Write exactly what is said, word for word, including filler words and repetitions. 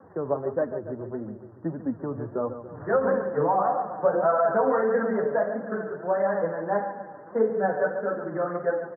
Kills on me technically before you stupidly killed yourself. Gentlemen, you lost, but uh, don't worry, you're going to be a sexy Princess Leia in the next Cage Match episode that we're going against.